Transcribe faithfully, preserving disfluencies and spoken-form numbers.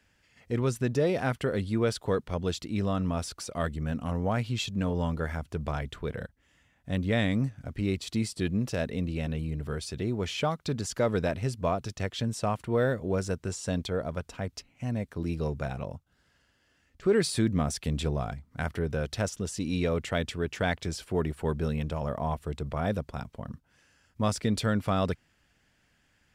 It was the day after a U S court published Elon Musk's argument on why he should no longer have to buy Twitter. And Yang, a P H D student at Indiana University, was shocked to discover that his bot detection software was at the center of a titanic legal battle. Twitter sued Musk in July after the Tesla C E O tried to retract his forty-four billion dollars offer to buy the platform. Musk in turn filed a